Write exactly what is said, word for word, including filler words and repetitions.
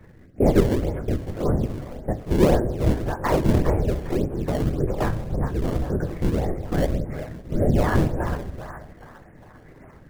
Ja, du musst auf dem Grund, dass wir unsere eigenen Einzelfähigkeiten und Gedanken nach unserem Gefühl erzeugen oder ja sagen.